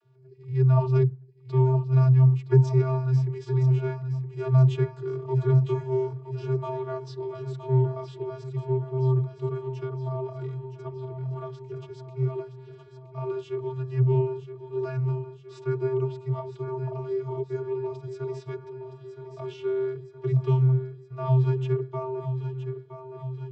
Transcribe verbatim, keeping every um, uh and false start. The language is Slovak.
Je naozaj to na ňom špeciálne, si myslím, že Janáček okrem toho, že mal rád Slovensko a slovenský folklór, ktorého čerpal aj samozrejme moravský a český, ale, ale že on nebol len stredoeurópskym autorom, ale jeho objavil vlastne celý svet a že pritom naozaj čerpal